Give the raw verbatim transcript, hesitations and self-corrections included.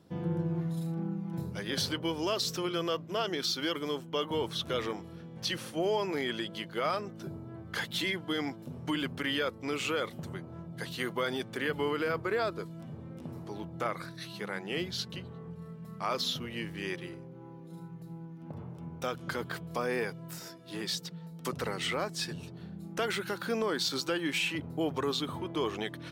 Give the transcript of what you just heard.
А если бы властвовали над нами, свергнув богов, скажем, тифоны или гиганты, какие бы им были приятны жертвы, каких бы они требовали обрядов? Плутарх Хиронейский о суеверии. Так как поэт есть подражатель, так же, как иной создающий образы художник,